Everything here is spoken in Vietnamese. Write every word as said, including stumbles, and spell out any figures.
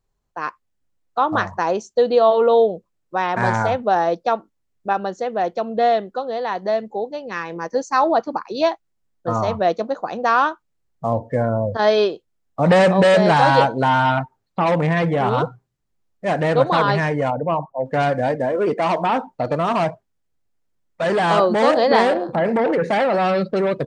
tại có mặt à. tại studio luôn, và mình à. sẽ về trong và mình sẽ về trong đêm, có nghĩa là đêm của cái ngày mà thứ sáu qua thứ bảy á, mình à. sẽ về trong cái khoảng đó. Ok. Thì ở đêm okay, đêm là là sau mười hai giờ hả? Thế là đêm đúng là sau mười hai giờ đúng không? Ok, để để có gì tao không nói, tại tao nói thôi. Vậy là ừ, bốn, bốn, là... khoảng bốn giờ sáng là studio tập